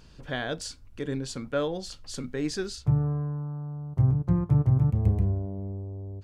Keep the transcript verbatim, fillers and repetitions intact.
pads, get into some bells, some basses.